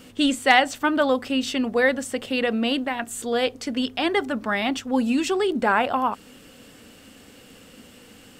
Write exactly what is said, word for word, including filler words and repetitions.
He says from the location where the cicada made that slit to the end of the branch will usually die off.